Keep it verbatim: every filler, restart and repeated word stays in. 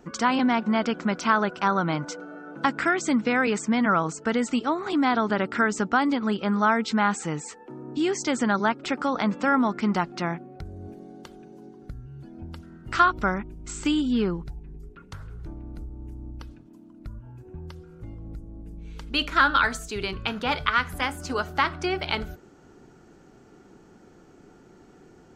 diamagnetic metallic element. Occurs in various minerals but is the only metal that occurs abundantly in large masses. Used as an electrical and thermal conductor. Copper, Cu. Become our student and get access to effective and